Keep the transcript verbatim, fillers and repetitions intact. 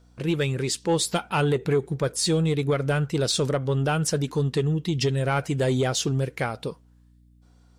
arriva in risposta alle preoccupazioni riguardanti la sovrabbondanza di contenuti generati da I A sul mercato.